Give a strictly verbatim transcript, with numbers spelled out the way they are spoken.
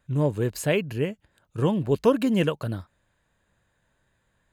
ᱱᱚᱶᱟ ᱳᱭᱮᱵᱥᱟᱭᱤᱴ ᱨᱮ ᱨᱚᱝ ᱵᱚᱛᱚᱨ ᱜᱮ ᱧᱮᱞᱚᱜ ᱠᱟᱱᱟ ᱾